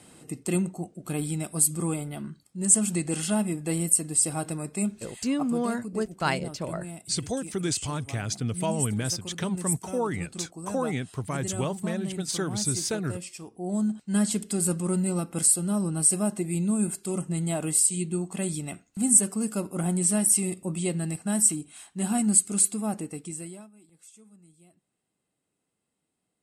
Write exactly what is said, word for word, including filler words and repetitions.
підтримку України озброєнням. Не завжди державі вдається досягати мети. Do more with Viator. Support for this podcast and the following message come from Corient. Corient provides wealth management services centered. Що ООН начебто заборонила персоналу називати війною вторгнення Росії до України. Він закликав Організацію Об'єднаних Націй негайно спростувати такі заяви, якщо вони